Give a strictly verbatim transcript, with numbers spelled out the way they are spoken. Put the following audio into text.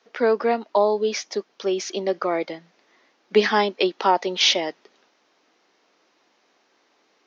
The program always took place in the garden, behind a potting shed.